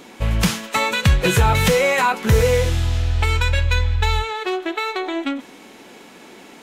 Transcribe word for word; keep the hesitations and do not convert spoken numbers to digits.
Et ça fait appeler.